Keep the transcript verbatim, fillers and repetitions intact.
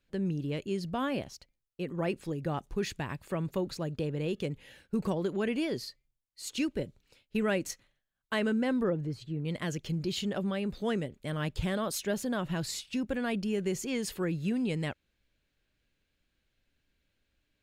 the media is biased. It rightfully got pushback from folks like David Akin, who called it what it is, stupid. He writes, I'm a member of this union as a condition of my employment, and I cannot stress enough how stupid an idea this is for a union that